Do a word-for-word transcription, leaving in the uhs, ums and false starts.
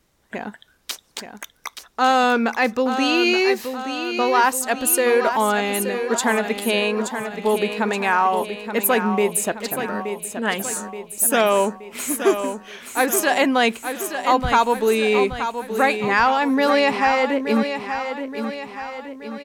Yeah. Yeah. Um, I believe, um, I believe the last episode last on episode Return of the King Return of the will, King, be coming out. Be coming it's like mid-September. It's like mid-September. Nice. So, so I'm still and like I'm still, I'll, and, like, probably, I'll probably right now I'm really ahead. I'm really ahead. Really ahead. Really